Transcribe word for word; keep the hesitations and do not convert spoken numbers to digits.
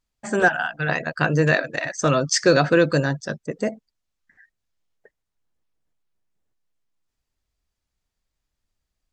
すならぐらいな感じだよね。その地区が古くなっちゃってて。